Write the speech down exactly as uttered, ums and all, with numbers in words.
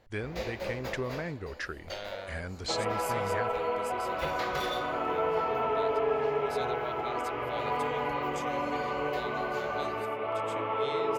Then they came to a mango tree, and the same thing happened. So there are plans to provide a two point two million gallons a month for up to two years.